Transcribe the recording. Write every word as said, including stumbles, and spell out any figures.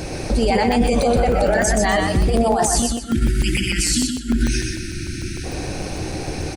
cotidianamente todo el territorio nacional de innovación, de creación.